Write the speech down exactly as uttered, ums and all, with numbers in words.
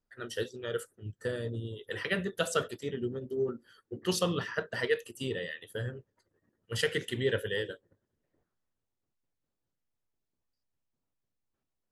احنا مش عايزين نعرفكم تاني. الحاجات دي بتحصل كتير اليومين دول، وبتوصل لحد حاجات كتيرة يعني، فاهم؟ مشاكل كبيرة في العيلة.